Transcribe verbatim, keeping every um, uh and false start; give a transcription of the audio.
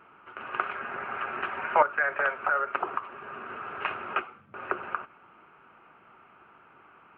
four ten ten seven.